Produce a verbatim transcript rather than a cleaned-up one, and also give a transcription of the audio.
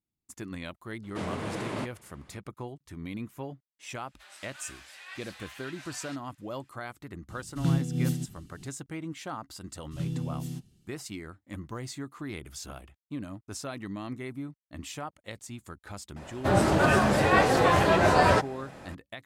Instantly upgrade your Mother's Day gift from typical to meaningful? Shop Etsy. Get up to thirty percent off well-crafted and personalized gifts from participating shops until May twelfth. This year, embrace your creative side. You know, the side your mom gave you. And shop Etsy for custom jewelry, decor, and extra